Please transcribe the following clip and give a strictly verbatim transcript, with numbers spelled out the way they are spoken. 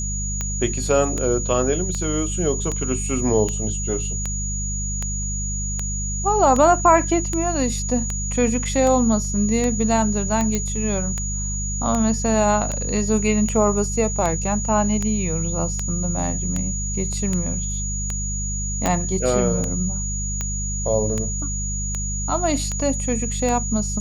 Peki sen e, taneli mi seviyorsun yoksa pürüzsüz mü olsun istiyorsun? Valla bana fark etmiyor da işte çocuk şey olmasın diye blenderdan geçiriyorum. Ama mesela ezogelin çorbası yaparken taneli yiyoruz aslında mercimeği. Geçirmiyoruz. Yani Ya geçirmiyorum ben. anladım. Ama işte çocuk şey yapmasın.